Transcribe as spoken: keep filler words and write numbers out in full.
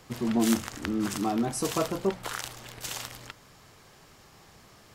YouTube-on már megszokhattatok.